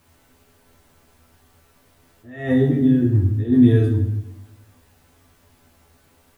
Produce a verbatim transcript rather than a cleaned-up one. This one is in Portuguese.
É ele mesmo, ele mesmo.